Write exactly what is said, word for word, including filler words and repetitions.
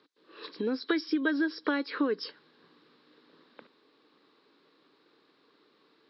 Ну, спасибо за спать хоть.